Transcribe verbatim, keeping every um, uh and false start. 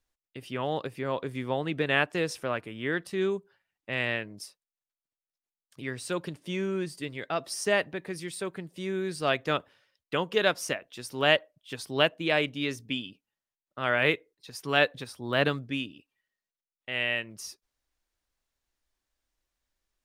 if you all, if you're if you've only been at this for like a year or two, and you're so confused and you're upset because you're so confused, like don't don't get upset. Just let just let the ideas be. All right? Just let just let them be. And